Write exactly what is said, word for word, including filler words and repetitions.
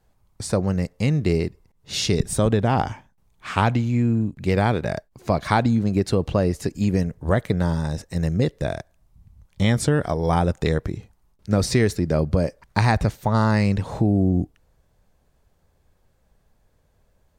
So when it ended, shit, so did I. How do you get out of that? Fuck, how do you even get to a place to even recognize and admit that? Answer, a lot of therapy. No, seriously though, but I had to find who